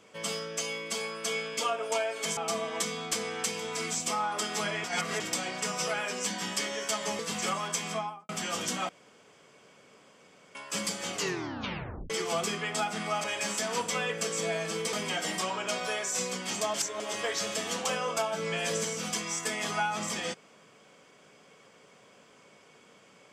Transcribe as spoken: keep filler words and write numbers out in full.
But when you smile and wave and reflect your friends, take a couple to join you far, really stop. You are living, laughing, loving, and still will play pretend. Bring every moment of this is love so patient that you will not miss. Stay loud, stay